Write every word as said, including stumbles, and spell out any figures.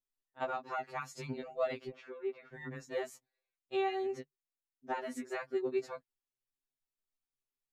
about podcasting and what it can truly do for your business. And that is exactly what we talk